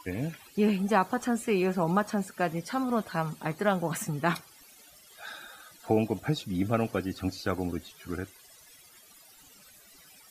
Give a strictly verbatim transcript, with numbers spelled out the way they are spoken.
네. 예, 이제 아빠 찬스에 이어서 엄마 찬스까지 참으로 다 알뜰한 것 같습니다. 보험금 팔십이만 원까지 정치 자금으로 지출을 했.